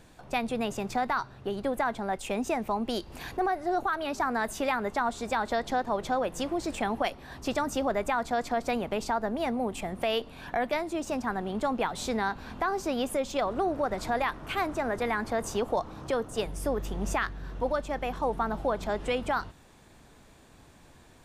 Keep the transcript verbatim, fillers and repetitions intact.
占据内线车道，也一度造成了全线封闭。那么这个画面上呢，七辆的肇事轿车车头车尾几乎是全毁，其中起火的轿车车身也被烧得面目全非。而根据现场的民众表示呢，当时疑似是有路过的车辆看见了这辆车起火，就减速停下，不过却被后方的货车追撞。